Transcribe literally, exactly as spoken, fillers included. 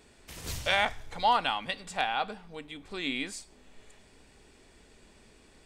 Eh, come on now, I'm hitting tab. Would you please?